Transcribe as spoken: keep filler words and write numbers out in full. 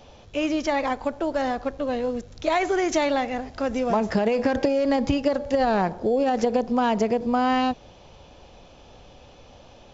એ જ વિચારે આ ખોટું કરે ખોટું કરે ક્યાંય સુધી ચાલ્યા કરે આખો દિવસ. પણ ખરેખર તો એ નથી કરતા કોઈ આ જગતમાં. આ જગતમાં